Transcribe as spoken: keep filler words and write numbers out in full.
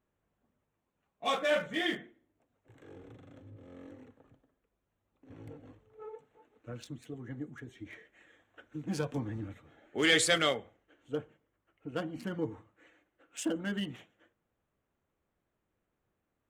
Otevři! Dal jsem slovo, že mě ušetříš. Nezapomeň na to. Půjdeš se mnou. Za, za nic nemohu. Jsem nevinný.